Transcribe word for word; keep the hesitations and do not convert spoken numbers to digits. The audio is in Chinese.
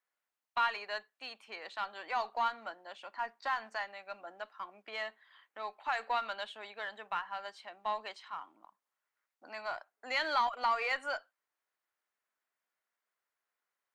巴黎的地铁上就要关门的时候，他站在那个门的旁边，然后快关门的时候，一个人就把他的钱包给抢了。那个连老老爷子